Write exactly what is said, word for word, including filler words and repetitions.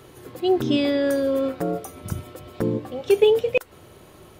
Thank you. Thank you, thank you, thank you.